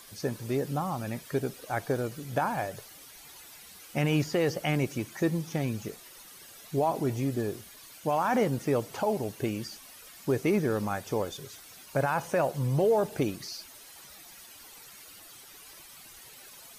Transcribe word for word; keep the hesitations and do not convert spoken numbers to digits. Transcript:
sent to Vietnam, and it could have, I could have died. And he says, and if you couldn't change it, what would you do? Well, I didn't feel total peace with either of my choices, but I felt more peace